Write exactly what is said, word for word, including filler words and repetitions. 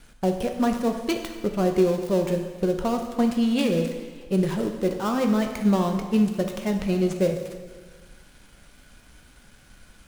"I've kept myself fit," replied the old soldier, "for the past twenty years, in the hope that I might command in such a campaign as this."